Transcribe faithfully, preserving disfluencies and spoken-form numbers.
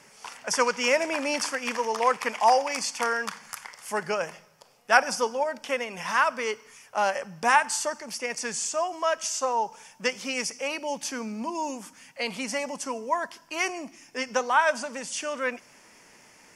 And so what the enemy means for evil, the Lord can always turn for good. That is, the Lord can inhabit uh, bad circumstances so much so that he is able to move and he's able to work in the lives of his children